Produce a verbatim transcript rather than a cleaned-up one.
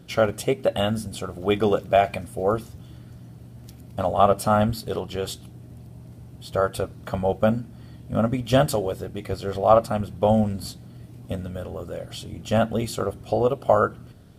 try to take the ends and sort of wiggle it back and forth, and a lot of times it'll just start to come open. You want to be gentle with it because there's a lot of times bones in the middle of there. So you gently sort of pull it apart,